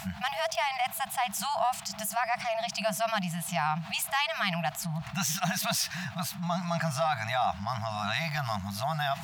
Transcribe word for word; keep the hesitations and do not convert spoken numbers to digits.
Man hört ja in letzter Zeit so oft, das war gar kein richtiger Sommer dieses Jahr. Wie ist deine Meinung dazu? Das ist alles, was, was man, man kann sagen. Ja, manchmal Regen, manchmal Sonne.